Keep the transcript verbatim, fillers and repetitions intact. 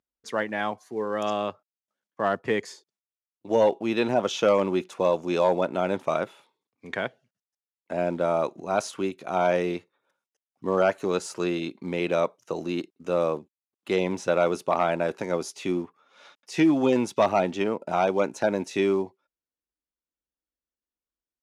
right now for uh for our picks. Well, we didn't have a show in week twelve. We all went nine and five. Okay. And uh, last week I miraculously made up the lead, the games that I was behind. I think I was two two wins behind you. I went ten and two.